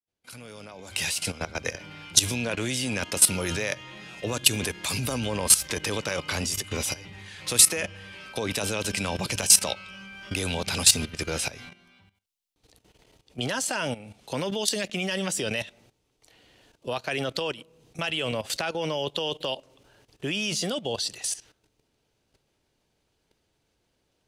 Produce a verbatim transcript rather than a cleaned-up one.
かのようなお化け屋敷の中で自分が類似になったつもりでお化け産むでバンバン物を吸って手応えを感じてください。そしてこういたずら好きなお化けたちとゲームを楽しんでみてください。皆さんこの帽子が気になりますよね。お分かりの通りマリオの双子の弟ルイージの帽子です。